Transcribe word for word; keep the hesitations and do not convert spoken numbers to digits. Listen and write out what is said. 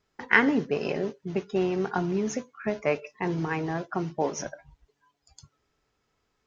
Annie Bale became a music critic and minor composer.